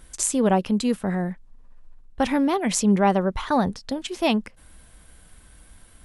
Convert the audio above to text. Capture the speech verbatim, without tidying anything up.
to see what I can do for her. But her manner seemed rather repellent, don't you think?